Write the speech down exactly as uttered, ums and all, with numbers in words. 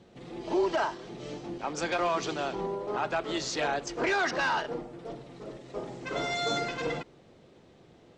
Куда? Там загорожено. Надо объезжать. Врешь, гад!